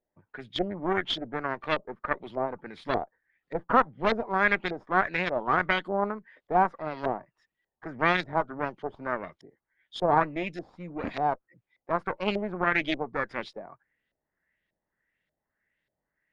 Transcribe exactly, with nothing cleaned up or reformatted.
Because Jimmy Ward should have been on Kupp if Kupp was lined up in the slot. If Kupp wasn't lined up in the slot and they had a linebacker on him, that's on Ryans. Because Ryans have to run personnel out there. So I need to see what happened. That's the only reason why they gave up that touchdown.